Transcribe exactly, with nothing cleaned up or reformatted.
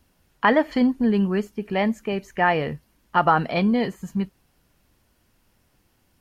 Alle finden Linguistic Landscapes geil, aber am Ende ist es mir